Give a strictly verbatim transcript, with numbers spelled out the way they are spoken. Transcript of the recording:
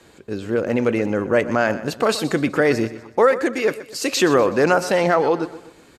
is real, anybody in their right mind. This person could be crazy, or it could be a six-year-old. They're not saying how old it